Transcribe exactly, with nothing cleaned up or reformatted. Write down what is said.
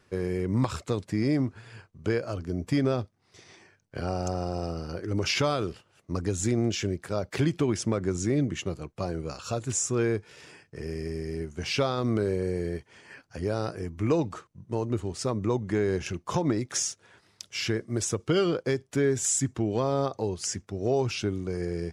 מחתרתיים בארגנטינה. למשל, מגזין שנקרא קליטוריס מגזין בשנת אלפיים ואחת עשרה, ושם היה בלוג מאוד מפורסם, בלוג של קומיקס, שמספר את סיפורה או סיפורו של